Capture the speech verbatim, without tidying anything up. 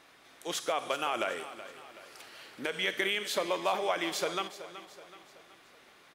उसका बना लाए। नबी करीम सल्लल्लाहु अलैहि वसल्लम